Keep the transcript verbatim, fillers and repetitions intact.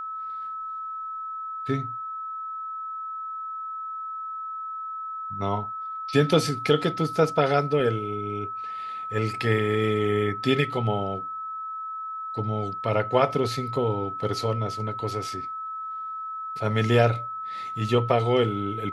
Sí, no. Siento, sí, creo que tú estás pagando el, el que tiene como, como para cuatro o cinco personas, una cosa así, familiar. Y yo pago el, el